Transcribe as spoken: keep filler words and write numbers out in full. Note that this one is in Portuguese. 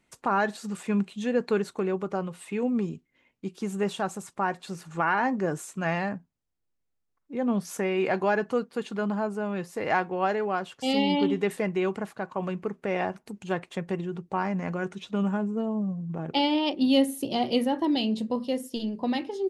partes do filme que o diretor escolheu botar no filme e quis deixar essas partes vagas, né? Eu não sei. Agora eu tô, tô te dando razão. Eu sei. Agora eu acho que sim, o guri É, defendeu pra ficar com a mãe por perto, já que tinha perdido o pai, né? Agora eu tô te dando razão, Bárbara. é, e assim, é, exatamente, porque assim, como é que a gente